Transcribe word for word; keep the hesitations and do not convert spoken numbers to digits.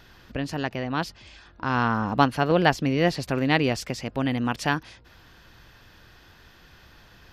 Prensa en la que además ha avanzado las medidas extraordinarias que se ponen en marcha